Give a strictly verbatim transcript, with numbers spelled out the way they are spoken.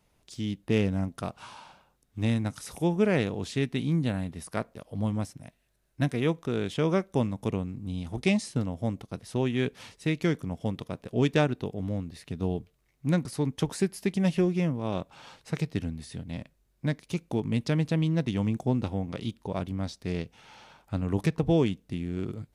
聞いて、なんかね、なんかそこぐらい教えていいんじゃないですかって思いますね。なんかよく小学校の頃に保健室の本とかでそういう性教育の本とかって置いてあると思うんですけど、なんかその直接的な表現は避けてるんですよね。なんか結構めちゃめちゃみんなで読み込んだ本がいっこありまして、あのロケットボーイっていう